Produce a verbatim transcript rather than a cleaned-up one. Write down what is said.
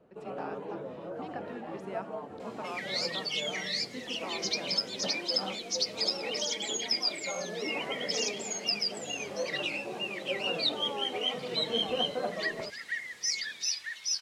Sitä, että minkä tyyppisiä operaatioita digitaalisen